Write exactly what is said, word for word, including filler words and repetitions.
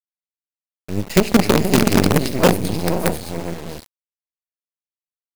Die technischen Entwicklungen nicht aufzuhalten.